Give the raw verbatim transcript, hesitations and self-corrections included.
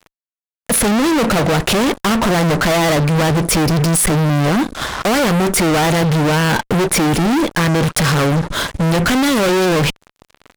Saina nyoka gwake akora nyoka ya rangi wa gĩtĩri ndica-inĩ oya mũtĩ wa rangi wa gĩtĩri amĩruta hau. Nyoka nayo yo